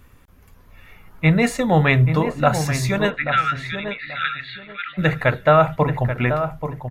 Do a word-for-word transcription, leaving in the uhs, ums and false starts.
En ese momento, en ese las, momento sesiones de las sesiones fueron descartadas por completo.